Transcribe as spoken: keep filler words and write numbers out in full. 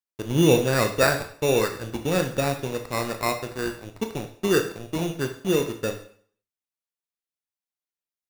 The mule now dashed forward and began bashing upon the officers and kicking fierce and dangerous heels at them.